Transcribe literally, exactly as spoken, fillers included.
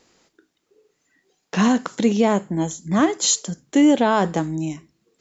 как приятно знать что ты рада мне